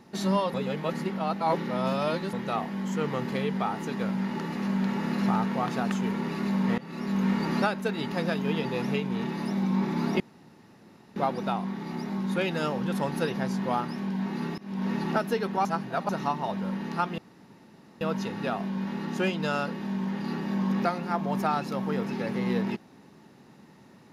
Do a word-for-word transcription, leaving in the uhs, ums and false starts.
这时候有 emergency 啊，到门碰到，所以我们可以把这个把它刮下去。OK， 那这里看一下有一点点黑泥，刮不到，所以呢，我们就从这里开始刮。那这个刮痧要是好好的，它没没有剪掉，所以呢，当它摩擦的时候会有这个黑黑的地方。